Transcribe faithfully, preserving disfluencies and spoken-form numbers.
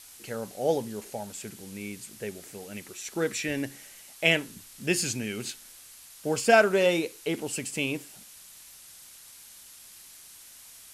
take care of all of your pharmaceutical needs. They will fill any prescription. And this is news. For Saturday, April sixteenth,